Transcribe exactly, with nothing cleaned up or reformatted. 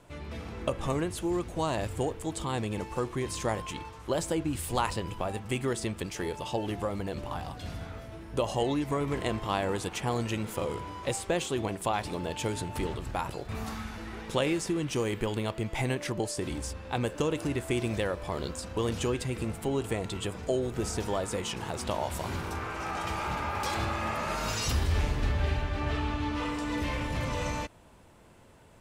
Opponents will require thoughtful timing and appropriate strategy, lest they be flattened by the vigorous infantry of the Holy Roman Empire. The Holy Roman Empire is a challenging foe, especially when fighting on their chosen field of battle. Players who enjoy building up impenetrable cities and methodically defeating their opponents will enjoy taking full advantage of all this civilization has to offer.